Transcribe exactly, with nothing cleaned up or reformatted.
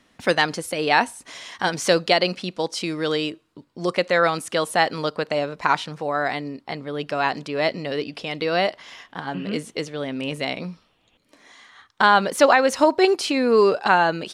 for them to say yes. Um, so getting people to really look at their own skill set and look what they have a passion for and and really go out and do it and know that you can do it um, mm-hmm. is, is really amazing. Um, so I was hoping to um,